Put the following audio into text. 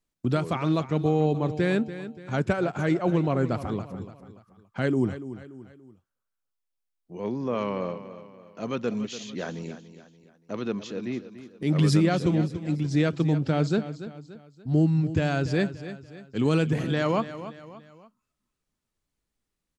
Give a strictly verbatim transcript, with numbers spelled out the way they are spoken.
ودافع عن لقبه مرتين. هاي لا هاي اول مره يدافع عن لقبه، هاي الاولى. والله ابدا مش يعني ابدا مش قليل. انجليزياته ممت... انجليزياته ممتازه ممتازه الولد حلاوه.